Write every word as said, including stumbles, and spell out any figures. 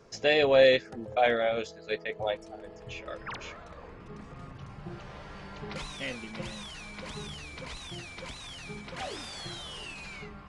Stay away from fire arrows because they take a long time to charge. Handyman.